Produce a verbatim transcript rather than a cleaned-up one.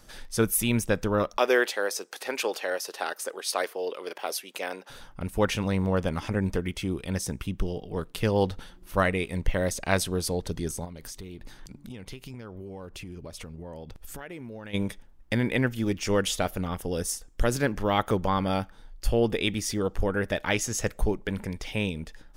So it seems that there were other terrorist, potential terrorist attacks that were stifled over the past weekend. Unfortunately, more than one hundred thirty-two innocent people were killed Friday in Paris as a result of the Islamic State, you know, taking their war to the Western world. Friday morning, in an interview with George Stephanopoulos, President Barack Obama told the A B C reporter that ISIS had, quote, been contained.